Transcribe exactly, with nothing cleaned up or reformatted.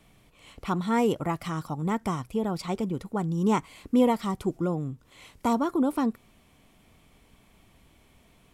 ทำให้ราคาของหน้ากากที่เราใช้กันอยู่ทุกวันนี้เนี่ยมีราคาถูกลงแต่ว่าคุณผู้ฟัง